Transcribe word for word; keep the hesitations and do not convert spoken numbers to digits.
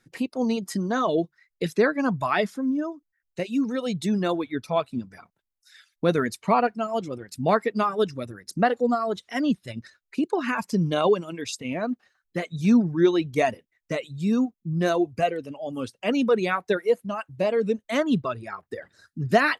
People need to know if they're going to buy from you that you really do know what you're talking about. Whether it's product knowledge, whether it's market knowledge, whether it's medical knowledge, anything, people have to know and understand that you really get it, that you know better than almost anybody out there, if not better than anybody out there. That